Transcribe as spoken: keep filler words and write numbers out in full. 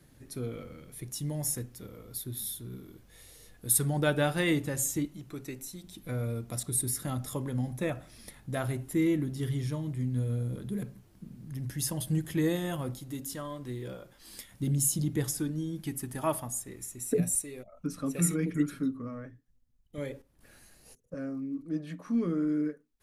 Euh, effectivement, cette, euh, ce, ce, ce mandat d'arrêt est assez hypothétique euh, parce que ce serait un tremblement de terre d'arrêter le dirigeant d'une de la d'une puissance nucléaire qui détient des, euh, des missiles hypersoniques, et cetera. Enfin, c'est assez... Euh, Ce serait un peu jouer avec le feu, quoi, ouais. Ouais. Euh, mais du coup, euh,